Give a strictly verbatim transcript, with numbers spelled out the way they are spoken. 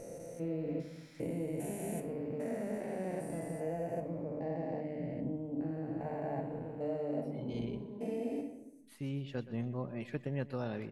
Sí, sí, yo tengo, eh, yo he tenido toda la vida.